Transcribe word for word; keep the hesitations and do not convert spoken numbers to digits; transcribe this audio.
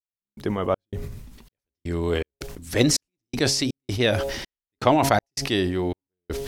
Det må jeg bare sige. Det er jo øh, vanskeligt ikke at se det her. Det kommer faktisk øh, jo